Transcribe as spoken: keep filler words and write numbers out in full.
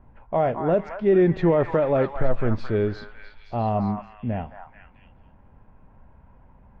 All right, let's get into our fret light preferences um, now.